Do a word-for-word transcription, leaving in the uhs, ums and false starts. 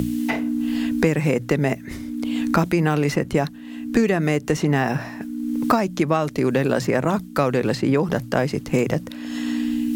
perheettemme kapinalliset ja pyydämme, että sinä kaikki valtiudellasi ja rakkaudellasi johdattaisit heidät